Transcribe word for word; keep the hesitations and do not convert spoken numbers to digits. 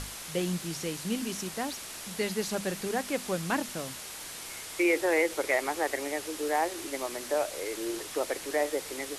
veintiséis mil visitas desde su apertura, que fue en marzo. Sí, eso es, porque además la Térmica Cultural, de momento, el, su apertura es de fines de